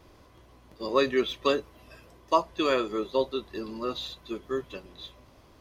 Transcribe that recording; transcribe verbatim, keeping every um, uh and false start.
The later split, thought to have resulted in less divergence.